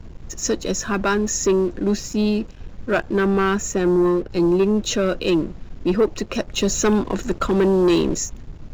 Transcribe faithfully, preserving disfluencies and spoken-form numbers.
such as Harbans Singh, Lucy Ratnama Samuel, and Ling Cher Eng. We hope to capture some of the common names.